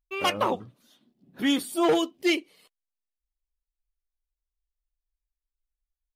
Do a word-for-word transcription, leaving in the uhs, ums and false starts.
Mataw! Bisuti!